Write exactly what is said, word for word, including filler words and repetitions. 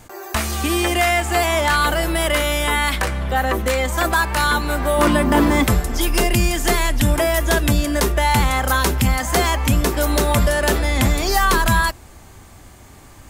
हीरे से यार मेरे है कर दे सदा काम गोल्डन, जिगरी से जुड़े जमीन ते राखे से थिंक मॉडर्न।